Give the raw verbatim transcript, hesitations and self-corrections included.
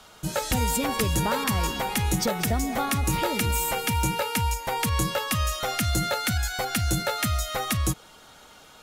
Presented by Jagdamba Films.